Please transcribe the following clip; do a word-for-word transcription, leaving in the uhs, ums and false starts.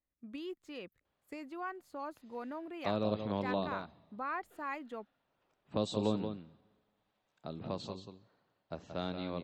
ᱵᱤᱪᱮᱯᱷ Schezwan sauce ᱜᱚᱱᱚᱝ ᱨᱮᱭᱟᱜ ᱴᱟᱠᱟ ᱵᱟᱨ ᱥᱟᱭ ᱡᱚᱯ ᱯᱷᱟᱥᱞun الفصل الثاني